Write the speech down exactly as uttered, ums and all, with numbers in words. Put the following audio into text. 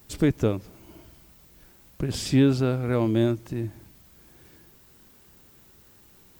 respeitando. Precisa realmente